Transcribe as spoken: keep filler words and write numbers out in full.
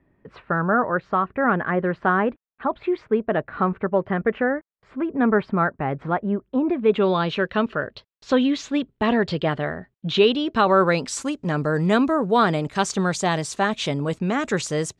It's firmer or softer on either side, helps you sleep at a comfortable temperature. Sleep Number smart beds let you individualize your comfort, so you sleep better together. J D Power ranks Sleep Number number one in customer satisfaction with mattresses